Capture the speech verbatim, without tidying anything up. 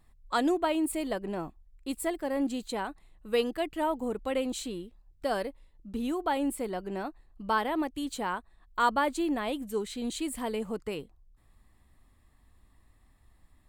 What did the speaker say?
अनुबाईंचे लग्न इचलकरंजीच्या वेंकटराव घोरपडेंशी तर भिऊबाईंचे लग्न बारामतीच्या आबाजी नाईक जोशींशी झाले होते.